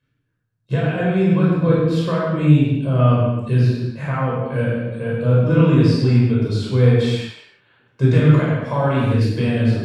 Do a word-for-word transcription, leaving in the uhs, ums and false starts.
Yeah, I mean, what what struck me, um, is how, uh, uh, uh, literally asleep at the switch the Democratic Party has been as a